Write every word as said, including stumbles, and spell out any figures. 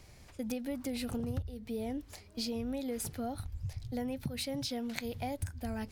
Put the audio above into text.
Ce début de journée, eh bien, j'ai aimé le sport. L'année prochaine, j'aimerais être dans la